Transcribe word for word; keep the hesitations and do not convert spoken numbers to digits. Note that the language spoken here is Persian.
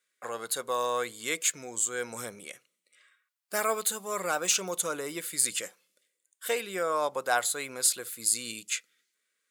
رابطه با یک موضوع مهمیه. در رابطه با روش مطالعه فیزیکه. خیلی‌ها با درسایی مثل فیزیک